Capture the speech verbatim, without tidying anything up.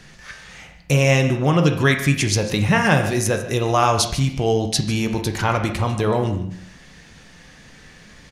And one of the great features that they have is that it allows people to be able to kind of become their own